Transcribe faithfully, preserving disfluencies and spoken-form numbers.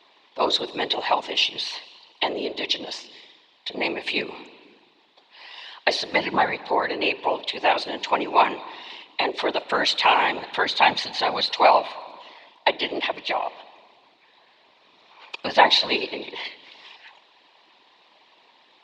those with mental health issues, and the Indigenous, to name a few. I submitted my report in April of two thousand twenty-one, and for the first time, first time since I was twelve, I didn't have a job. It was actually,